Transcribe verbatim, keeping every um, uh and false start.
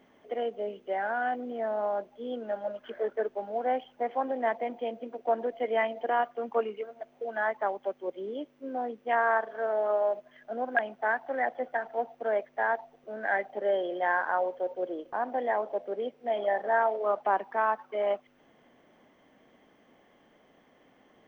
treizeci de ani, din municipiul Târgu Mureș. Pe fondul unei atenție, în timpul conducerii a intrat în coliziune cu un alt autoturism, iar în urma impactului acesta a fost proiectat un al treilea autoturism. Ambele autoturisme erau parcate